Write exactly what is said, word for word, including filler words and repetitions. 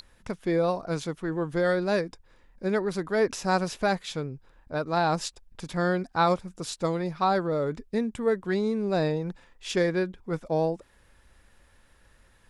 to feel as if we were very late, and it was a great satisfaction at last to turn out of the stony high road into a green lane shaded with old